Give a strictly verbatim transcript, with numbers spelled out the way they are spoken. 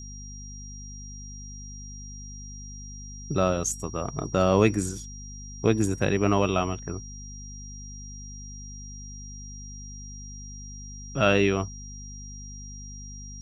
لا يا اسطى، ده ده ويجز. ويجز تقريبا هو اللي عمل كده. ايوه.